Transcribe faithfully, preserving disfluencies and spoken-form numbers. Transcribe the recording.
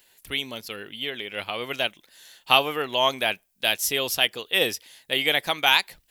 three months or a year later, however that, however long that, that sales cycle is, that you're going to come back